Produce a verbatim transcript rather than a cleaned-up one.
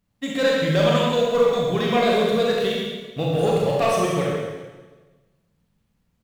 ଟିକରେ ପିଲାମାନଙ୍କ ଉପରକୁ ଗୁଳିମାଡ଼ ହେଉଥିବା ଦେଖି ମୁଁ ବହୁତ ହତାଶ ହୋଇପଡ଼େ।